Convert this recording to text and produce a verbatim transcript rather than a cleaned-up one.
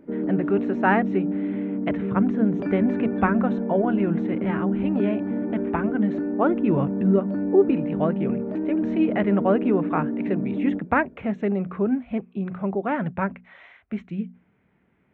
and the Good Society, at fremtidens danske bankers overlevelse er afhængig af, at bankernes rådgiver yder uvildig rådgivning. Det vil sige, at en rådgiver fra eksempelvis Jyske Bank kan sende en kunde hen i en konkurrerende bank, hvis de